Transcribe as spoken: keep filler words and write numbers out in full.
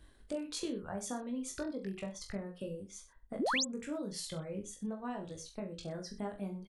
There, too, I saw many splendidly dressed perroquets that told the drollest stories and the wildest fairy tales without end.